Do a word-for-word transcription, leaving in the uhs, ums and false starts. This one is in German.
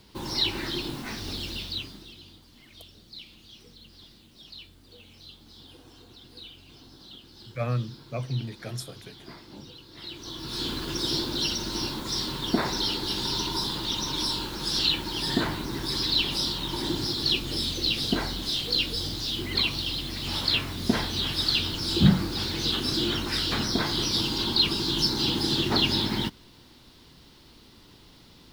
Bahn, davon bin ich ganz weit weg.